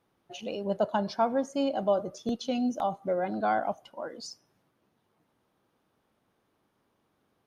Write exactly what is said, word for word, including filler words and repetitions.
with the controversy about the teachings of Berengar of Tours.